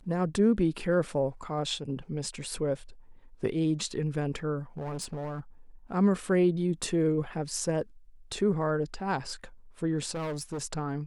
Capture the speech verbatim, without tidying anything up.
"Now do be careful," cautioned Mister Swift, the aged inventor, once more. "I'm afraid you two have set too hard a task for yourselves this time."